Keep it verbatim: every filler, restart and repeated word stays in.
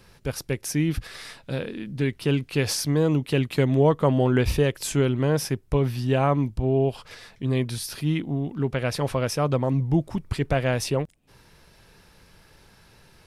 perspective euh, de quelques semaines ou quelques mois comme on le fait actuellement, c'est pas viable pour une industrie où l'opération forestière demande beaucoup de préparation.